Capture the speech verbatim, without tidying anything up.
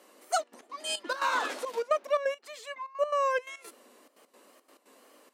Somos atraentes demais!